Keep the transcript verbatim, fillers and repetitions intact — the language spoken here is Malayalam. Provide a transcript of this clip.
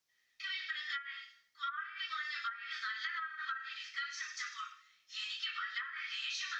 ക്വാളിറ്റി കുറഞ്ഞ ബൈക്ക് നല്ലതാണെന്ന് പറഞ്ഞ് വിൽക്കാൻ ശ്രമിച്ചപ്പോൾ എനിക്ക് വല്ലാതെ ദേഷ്യം